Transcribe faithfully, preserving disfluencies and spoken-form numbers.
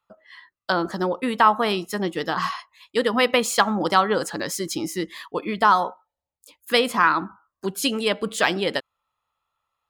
呃，可能我遇到会真的觉得有点会被消磨掉热忱的事情，是我遇到非常不敬业不专业的